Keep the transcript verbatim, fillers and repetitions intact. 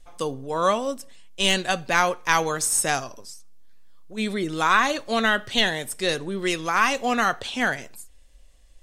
the world and about ourselves. We rely on our parents. Good. We rely on our parents